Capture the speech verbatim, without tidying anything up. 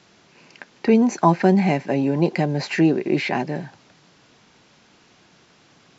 twins often have A unique chemistry with each other